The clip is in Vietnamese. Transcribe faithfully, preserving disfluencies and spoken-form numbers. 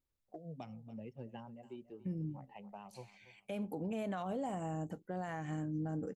cũng bằng phần đấy thời gian em đi từ Ừ. ngoại thành vào thôi. Em cũng nghe nói là thực ra là Hà là nổi